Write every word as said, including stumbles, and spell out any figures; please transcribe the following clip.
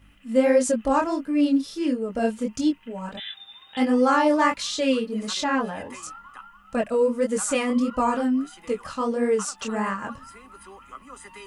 There is a bottle green hue above the deep water, and a lilac shade in the shallows, but over the sandy bottom the color is drab.